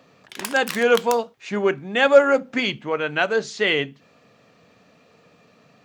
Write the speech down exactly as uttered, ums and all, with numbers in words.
Isn't that beautiful? She would never repeat what another said.